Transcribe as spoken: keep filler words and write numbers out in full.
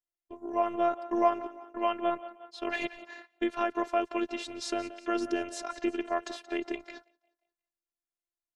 Run, run, run, run, sorry, with high-profile politicians and presidents actively participating.